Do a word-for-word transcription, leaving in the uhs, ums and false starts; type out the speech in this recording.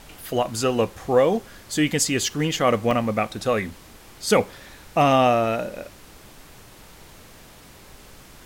Flopzilla Pro, so you can see a screenshot of what I'm about to tell you. So, uh,